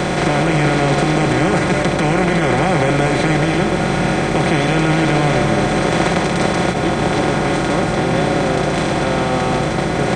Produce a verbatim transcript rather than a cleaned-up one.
Doğru yine altında diyor. Doğru biliyorum ama ben de şey değilim. Okey, ilerlemeye devam ediyoruz.